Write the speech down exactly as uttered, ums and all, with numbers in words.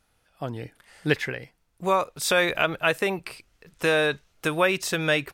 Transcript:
on you, literally. Well, so um, I think the the way to make